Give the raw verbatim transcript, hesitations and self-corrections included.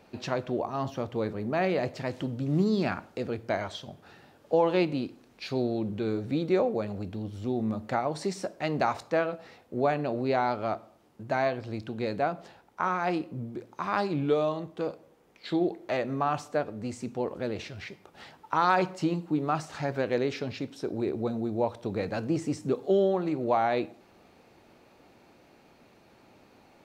I try to answer to every mail, I try to be near every person, already through the video when we do Zoom courses, and after when we are directly together, I, I learned through a master-disciple relationship. I think we must have a relationship when we work together. This is the only way